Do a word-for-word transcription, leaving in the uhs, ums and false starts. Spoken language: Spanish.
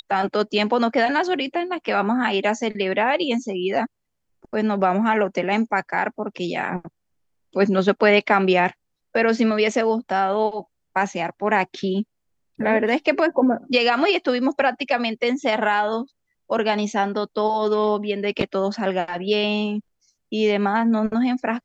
tanto tiempo. Nos quedan las horitas en las que vamos a ir a celebrar y enseguida pues nos vamos al hotel a empacar porque ya pues no se puede cambiar. Pero sí me hubiese gustado pasear por aquí. La verdad es que pues como llegamos y estuvimos prácticamente encerrados, organizando todo, viendo de que todo salga bien y demás, no nos enfrascamos